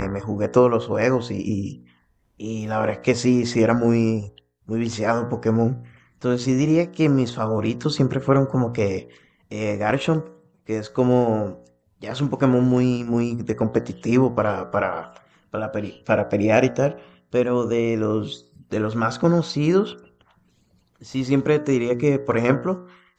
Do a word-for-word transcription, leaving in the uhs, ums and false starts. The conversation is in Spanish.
me jugué todos los juegos y, y, y la verdad es que sí, sí era muy, muy viciado en Pokémon. Entonces sí diría que mis favoritos siempre fueron como que eh, Garchomp, que es como, ya es un Pokémon muy, muy de competitivo para, para, para, pele- para pelear y tal, pero de los, de los más conocidos, sí siempre te diría que, por ejemplo,